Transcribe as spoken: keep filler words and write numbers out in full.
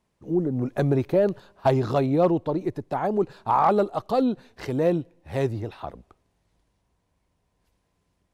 نقول إنه الأمريكان هيغيروا طريقة التعامل على الأقل خلال هذه الحرب.